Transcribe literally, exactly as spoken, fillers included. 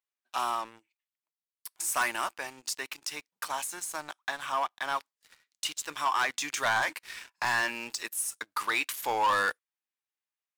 um, sign up and they can take classes and, and how and I'll teach them how I do drag, and it's great for